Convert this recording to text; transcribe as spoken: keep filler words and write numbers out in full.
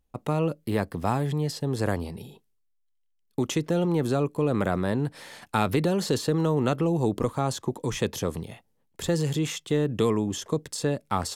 Chápal, jak vážně jsem zraněný. Učitel mě vzal kolem ramen a vydal se se mnou na dlouhou procházku k ošetřovně. Přes hřiště, dolů z kopce a